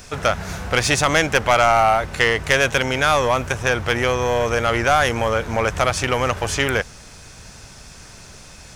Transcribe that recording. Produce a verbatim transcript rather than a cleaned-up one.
Precisamente para que quede terminado antes del periodo de Navidad y molestar así lo menos posible.